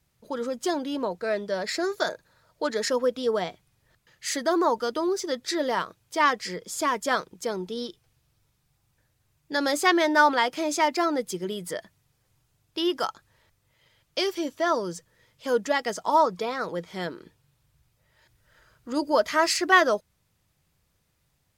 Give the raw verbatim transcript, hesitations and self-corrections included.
或者说降低某个人的身份或者社会地位，使得某个东西的质量、价值下降、降低。那么下面呢，我们来看一下这样的几个例子。第一个 ，If he fails, he'll drag us all down with him. 如果他失败的